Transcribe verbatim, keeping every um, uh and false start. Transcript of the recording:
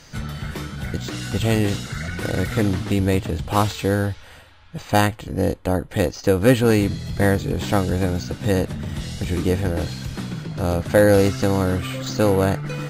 It's determined uh, couldn't be made to his posture. The fact that Dark Pit still visually bears a stronger resemblance to Pit, which would give him a, a fairly similar silhouette,